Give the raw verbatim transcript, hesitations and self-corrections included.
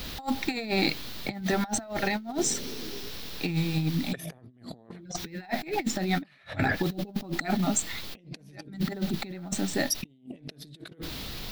que entre más ahorremos en el, el hospedaje, estaría mejor para poder enfocarnos en realmente lo que queremos hacer. Sí, entonces yo creo